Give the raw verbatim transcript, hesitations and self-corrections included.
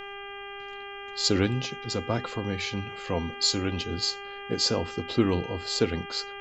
Syringe is a back formation from syringes, itself the plural of syrinx.